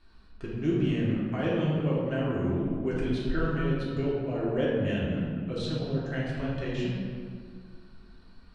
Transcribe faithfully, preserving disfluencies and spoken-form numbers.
The Nubian island of Meru, with its pyramids built by red men, a similar transplantation?